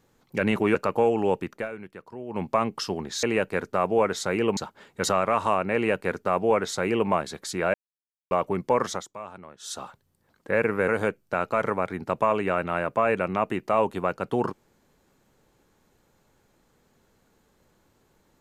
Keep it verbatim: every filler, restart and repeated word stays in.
Ja niin kuin jotka kouluopit käynyt ja kruunun panksuunissa neljä kertaa vuodessa ilmassa ja saa rahaa neljä kertaa vuodessa ilmaiseksi ja elää kuin porsas pahnoissaan. Terve röhöttää karvarinta paljainaa ja paidan napit auki vaikka tur...